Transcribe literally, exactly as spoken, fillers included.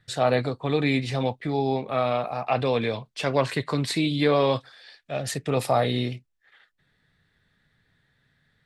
usare co- colori, diciamo, più eh, a- ad olio. C'è qualche consiglio eh, se tu lo fai?